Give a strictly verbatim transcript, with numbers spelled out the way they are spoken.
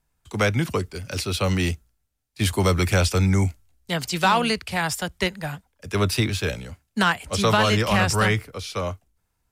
skulle være et nyt rygte, altså som i, de skulle være blevet kærester nu. Ja, for de var jo lidt kærester dengang. Ja, det var tv-serien jo. Nej, de og så var, var lidt de on kærester. A break, og så...